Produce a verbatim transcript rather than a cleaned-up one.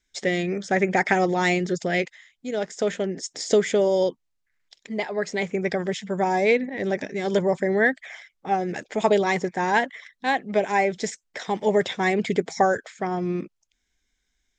thing. So I think that kind of aligns with like, you know, like social social networks, and I think the government should provide and like you know, a liberal framework. Um, probably aligns with that. That, but I've just come over time to depart from